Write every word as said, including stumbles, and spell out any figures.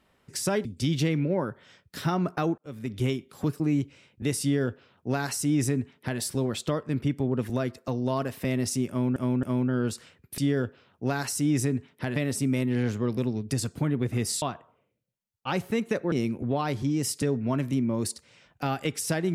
Exciting. D J Moore come out of the gate quickly this year. Last season had a slower start than people would have liked. A lot of fantasy own, own owners this year. Last season had fantasy managers were a little disappointed with his spot. I think that we're seeing why he is still one of the most uh, exciting